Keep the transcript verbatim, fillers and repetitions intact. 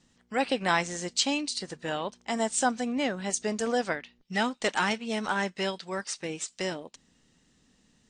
recognizes a change to the build and that something new has been delivered. Note that I B M I Build Workspace Build